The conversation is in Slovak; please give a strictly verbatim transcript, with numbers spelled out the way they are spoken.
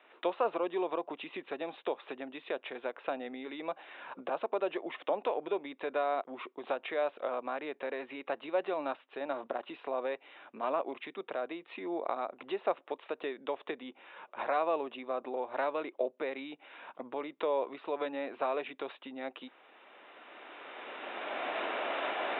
To sa zrodilo v roku tisícsedemstosedemdesiatšesť, ak sa nemýlim. Dá sa povedať, že už v tomto období, teda už za čias Márie Terézie, tá divadelná scéna v Bratislave mala určitú tradíciu a kde sa v podstate dovtedy hrávalo divadlo, hrávali opery, boli to vyslovene záležitosti nejakých